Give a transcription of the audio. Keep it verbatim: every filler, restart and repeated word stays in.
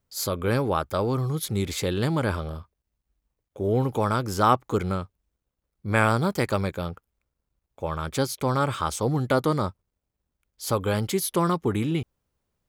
सगळें वातावरणूच निर्शेल्लें मरे हांगां. कोण कोणाक जाप करना, मेळनात एकामेकांक, कोणाच्याच तोंडार हांसो म्हणटा तो ना. सगळ्यांचींच तोंडां पडिल्लीं.